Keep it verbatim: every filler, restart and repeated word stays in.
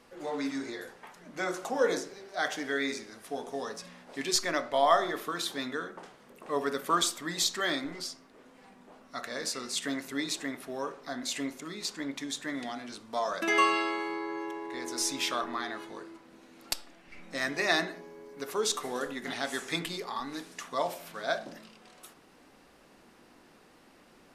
what we do here. The chord is actually very easy, the four chords. You're just going to bar your first finger over the first three strings. Okay, so string three, string four, I mean string three, string two, string one, and just bar it. Okay, it's a C sharp minor chord. And then the first chord, you're going to have your pinky on the twelfth fret.